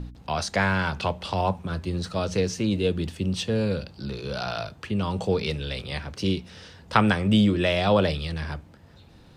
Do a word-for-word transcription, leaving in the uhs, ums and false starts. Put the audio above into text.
ออสการ์ท็อปท็อปมาร์ตินสกอร์เซซีเดวิดฟินเชอร์หรือพี่น้องโคเอนอะไรเงี้ยครับที่ทำหนังดีอยู่แล้วอะไรเงี้ยนะครับ